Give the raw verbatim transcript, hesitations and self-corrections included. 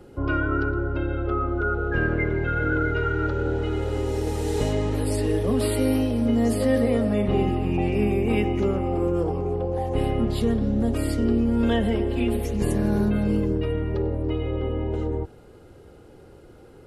नजरों से नजरें मिली तो जन्नत सी महकी फिजा